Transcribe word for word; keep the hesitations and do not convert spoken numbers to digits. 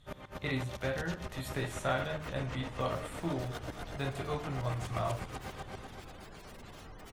It is better to stay silent and be thought a fool than to open one's mouth.